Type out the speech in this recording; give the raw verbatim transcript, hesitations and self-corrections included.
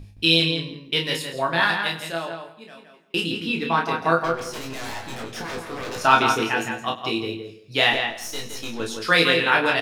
in in this format. And so, you know, A D P, Devontae Parker, is sitting there at, you know, triple. This obviously hasn't updated yet since he was traded, and I went